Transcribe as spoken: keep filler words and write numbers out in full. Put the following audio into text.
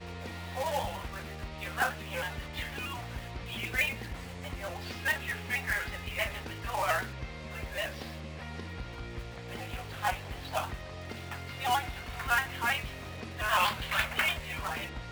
hole with your left hand to the screen, and you'll set your fingers at the edge of the door like this. And then you'll tighten this up. Feeling kind of tight? Now, if I need to, I